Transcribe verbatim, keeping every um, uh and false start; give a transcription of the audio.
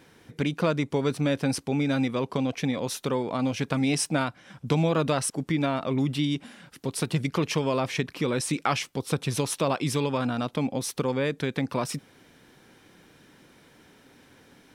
Príklady, povedzme, ten spomínaný Veľkonočný ostrov, áno, že tá miestna domorodá skupina ľudí v podstate vyklčovala všetky lesy, až v podstate zostala izolovaná na tom ostrove. To je ten klasický